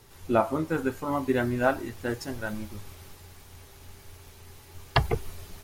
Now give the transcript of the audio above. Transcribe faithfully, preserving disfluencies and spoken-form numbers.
La fuente es de forma piramidal y está hecha en granito.